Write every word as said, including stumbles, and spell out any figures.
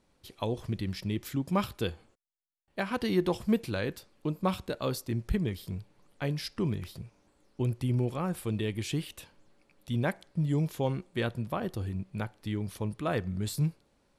auch mit dem Schneepflug machte. Er hatte jedoch Mitleid und machte aus dem Pimmelchen ein Stummelchen. Und die Moral von der Geschichte: Die nackten Jungfern werden weiterhin nackte Jungfern bleiben müssen,